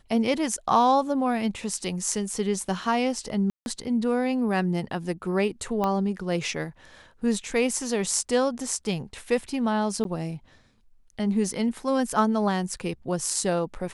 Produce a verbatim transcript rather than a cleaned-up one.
And it is all the more interesting since it is the highest and most enduring remnant of the Great Tuolumne Glacier, whose traces are still distinct fifty miles away, and whose influence on the landscape was so profound.